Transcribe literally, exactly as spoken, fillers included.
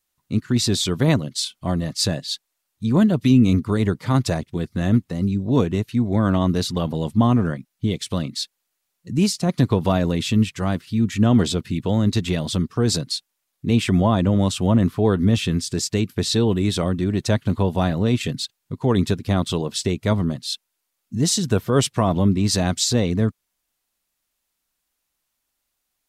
increases surveillance, Arnett says. You end up being in greater contact with them than you would if you weren't on this level of monitoring, he explains. These technical violations drive huge numbers of people into jails and prisons. Nationwide, almost one in four admissions to state facilities are due to technical violations, according to the Council of State Governments. This is the first problem these apps say they're